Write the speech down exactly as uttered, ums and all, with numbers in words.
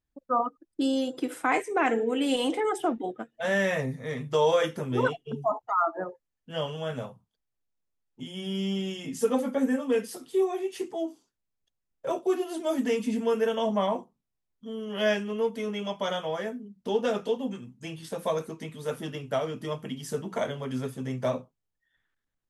Que, que faz barulho e entra na sua boca. É, é, dói Não é também. confortável. Não, não é não. E só que eu fui perdendo medo. Só que hoje, tipo, eu cuido dos meus dentes de maneira normal. Hum, é, não, não tenho nenhuma paranoia. Toda, todo dentista fala que eu tenho que usar fio dental e eu tenho uma preguiça do caramba de usar fio dental.